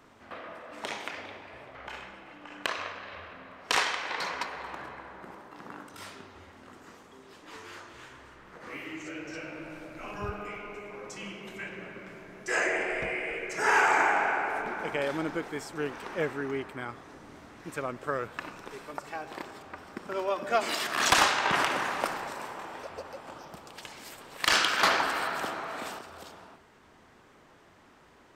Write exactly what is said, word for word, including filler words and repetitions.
Ladies and gentlemen, number eight for Team Finland, Danny Tad! Okay, I'm going to book this rig every week now, until I'm pro. Here comes Tad for the World Cup.